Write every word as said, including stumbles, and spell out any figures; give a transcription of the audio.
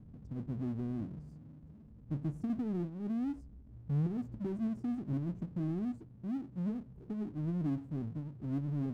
type of awareness. But the simple reality is, most businesses and entrepreneurs aren't yet quite ready for that level of